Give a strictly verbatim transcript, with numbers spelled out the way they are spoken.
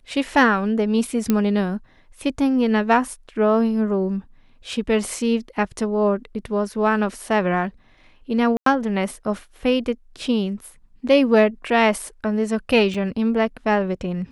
She found the Missus Molyneux sitting in a vast drawing-room. She perceived afterward it was one of several, in a wilderness of faded chintz. They were dressed on this occasion in black velveteen.